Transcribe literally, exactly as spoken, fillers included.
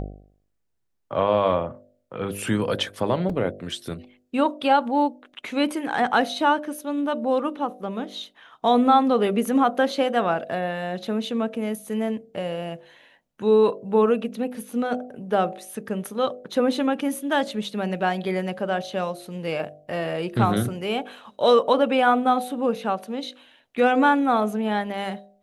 Aa, e, suyu açık falan mı bırakmıştın? Yok ya, bu küvetin a- aşağı kısmında boru patlamış. Ondan dolayı bizim hatta şey de var. E, çamaşır makinesinin e, bu boru gitme kısmı da sıkıntılı. Çamaşır makinesini de açmıştım hani ben gelene kadar şey olsun diye, e, Hı hı. yıkansın diye. O, o da bir yandan su boşaltmış. Görmen lazım yani.